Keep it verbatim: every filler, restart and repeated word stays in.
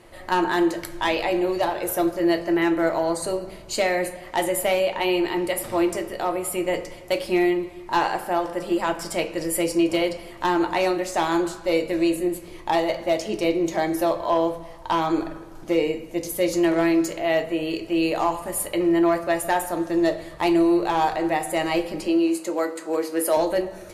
Um, and I, I know that is something that the member also shares. As I say, I'm, I'm disappointed, obviously, that, that Kieran uh, felt that he had to take the decision he did. Um, I understand the, the reasons uh, that, that he did in terms of, of um, the, the decision around uh, the, the office in the North West. That's something that I know uh, Invest N I continues to work towards resolving.